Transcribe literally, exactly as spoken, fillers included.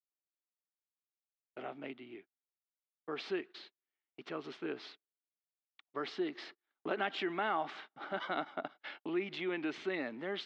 that I've made to you. Verse six, he tells us this. Verse six, let not your mouth lead you into sin. There's